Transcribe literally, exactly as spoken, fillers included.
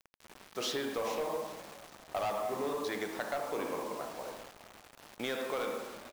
তো সেই দশক রাতগুলো জেগে থাকার পরিকল্পনা করেন, নিয়ত করেন